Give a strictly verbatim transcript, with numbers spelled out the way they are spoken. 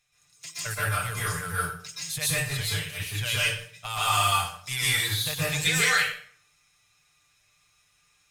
They're not here. They're sentencing, I should say, uh, is, they can hear it.